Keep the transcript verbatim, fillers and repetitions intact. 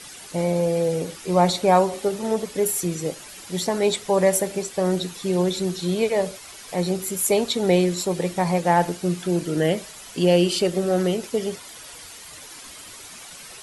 É, eu acho que é algo que todo mundo precisa, justamente por essa questão de que hoje em dia a gente se sente meio sobrecarregado com tudo, né? E aí chega um momento que a gente